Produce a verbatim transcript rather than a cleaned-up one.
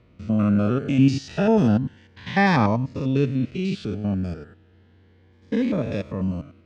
one another, and he's telling them how to live in peace with one another. Think about that for a moment.